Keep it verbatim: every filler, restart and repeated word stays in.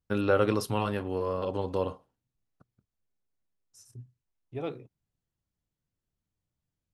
الراجل الاسمراني ابو ابو نضاره. يا راجل،